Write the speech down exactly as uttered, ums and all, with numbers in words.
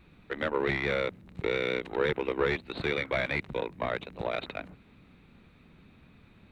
Remember, we uh, uh, were able to raise the ceiling by an eight-volt margin the last time.